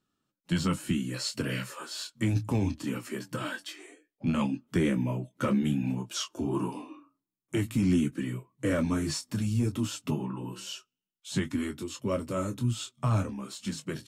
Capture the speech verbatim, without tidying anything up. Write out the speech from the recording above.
Desafie as trevas, encontre a verdade. Não tema o caminho obscuro. Equilíbrio é a maestria dos tolos. Segredos guardados, armas desperdiçadas.